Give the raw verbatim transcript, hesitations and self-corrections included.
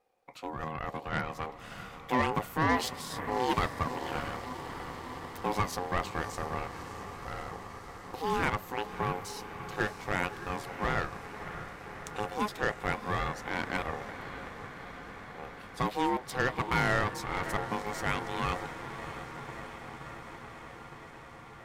to real evangelism. During the first unit that we had, I was at some restaurants that were, um, he had a frequent turf track as well. And his turf track was at Edo. So he would turf about uh, some business ideas